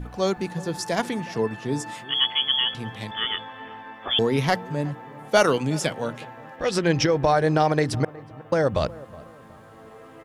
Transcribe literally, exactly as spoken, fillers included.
workload because of staffing shortages. Corey Heckman, Federal News Network. President Joe Biden nominates Mayor Claire Butt